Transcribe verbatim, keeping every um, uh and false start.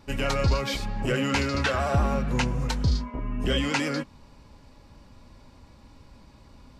Galabash, yeah you little dog, yeah you little